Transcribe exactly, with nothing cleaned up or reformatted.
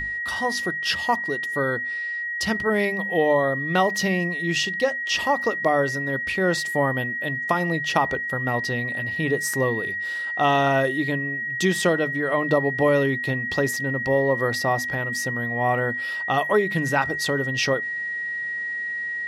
calls for chocolate for tempering or melting. You should get chocolate bars in their purest form and, and finely chop it for melting and heat it slowly. Uh, you can do sort of your own double boiler. You can place it in a bowl over a saucepan of simmering water, uh, or you can zap it sort of in short